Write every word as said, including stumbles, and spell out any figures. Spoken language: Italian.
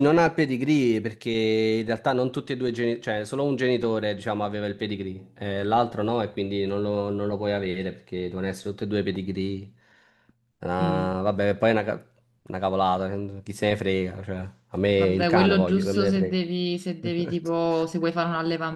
Non ha il pedigree perché in realtà non tutti e due i genitori, cioè solo un genitore, diciamo, aveva il pedigree, eh, l'altro no, e quindi non lo, non lo puoi avere perché devono essere tutti e due pedigree. Mm. Ah, vabbè, poi è una, ca- una cavolata, chi se ne frega, cioè, a me il Vabbè, cane quello voglio, che me giusto ne se frega. devi, se devi tipo, se vuoi fare un allevamento